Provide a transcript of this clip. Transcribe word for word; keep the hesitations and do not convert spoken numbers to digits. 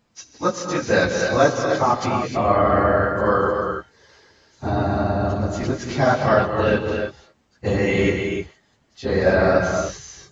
let's do this. Let's copy our, or uh, let's see, let's cat our lib a J S